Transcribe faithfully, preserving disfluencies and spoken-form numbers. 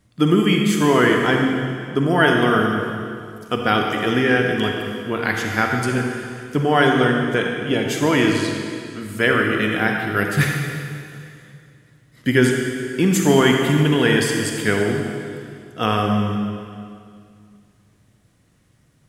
The movie Troy, I'm, the more I learn about the Iliad and like what actually happens in it, the more I learn that, yeah, Troy is very inaccurate. Because in Troy, King Menelaus is killed. Um,